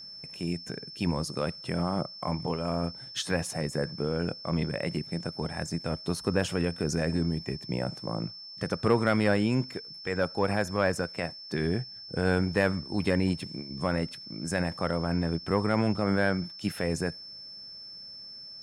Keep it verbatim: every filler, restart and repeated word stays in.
kimozgatja abból a stressz helyzetből, amiben egyébként a kórházi tartózkodás vagy a közelgő műtét miatt van. Tehát a programjaink, például a kórházban ez a kettő, de ugyanígy van egy Zenekaraván nevű programunk, amivel kifejezett